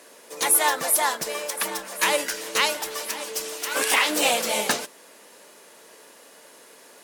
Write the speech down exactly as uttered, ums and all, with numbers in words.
Asamba sambe. Ay ay. Uhlangene.